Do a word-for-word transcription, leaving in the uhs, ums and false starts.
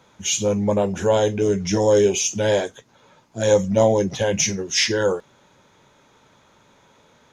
than when I'm trying to enjoy a snack I have no intention of sharing.